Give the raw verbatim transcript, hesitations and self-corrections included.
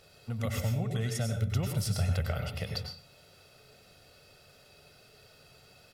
doch vermutlich seine Bedürfnisse dahinter gar nicht kennt.